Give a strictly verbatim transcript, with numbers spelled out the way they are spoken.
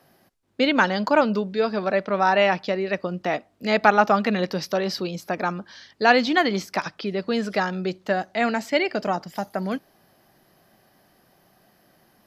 Mi rimane ancora un dubbio che vorrei provare a chiarire con te. Ne hai parlato anche nelle tue storie su Instagram. La regina degli scacchi, The Queen's Gambit, è una serie che ho trovato fatta molto